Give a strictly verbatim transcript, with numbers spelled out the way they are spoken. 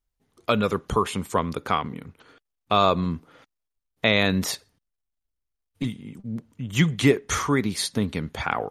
another person from the commune. Um, and you get pretty stinking powerful.